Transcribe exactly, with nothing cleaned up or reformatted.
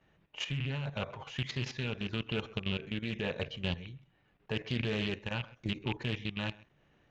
Chiya a pour successeurs des auteurs comme Ueda Akinari, Takeda Ayatar et Okajima